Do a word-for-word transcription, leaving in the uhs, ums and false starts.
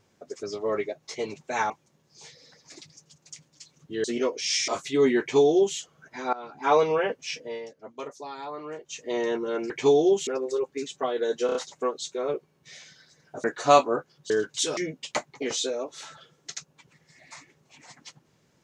because I've already got ten thou. So you don't sh a few of your tools, uh, Allen wrench and a butterfly Allen wrench, and uh, your tools. Another little piece probably to adjust the front scope. After cover, so you shoot yourself.